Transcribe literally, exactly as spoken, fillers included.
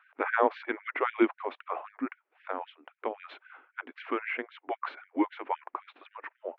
The house in which I live cost a hundred thousand dollars, and its furnishings, books, and works of art cost as much more.